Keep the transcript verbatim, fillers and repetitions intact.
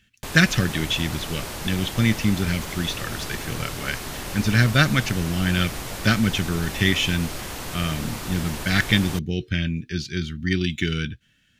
That's hard to achieve as well. You know, there's plenty of teams that have three starters, they feel that way. And so to have that much of a lineup, that much of a rotation, um, you know, the back end of the bullpen is is really good.